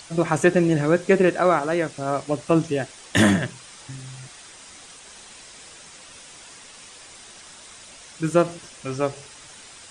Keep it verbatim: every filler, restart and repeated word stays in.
برضه حسيت ان الهوايات كترت قوي عليا فبطلت يعني. بالظبط بالظبط.